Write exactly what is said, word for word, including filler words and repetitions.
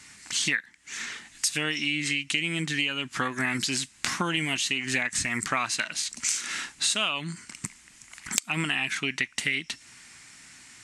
here. It's very easy. Getting into the other programs is pretty much the exact same process. So I'm going to actually dictate